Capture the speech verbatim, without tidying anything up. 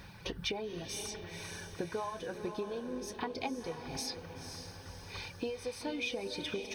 Janus, the god of beginnings and endings. He is associated with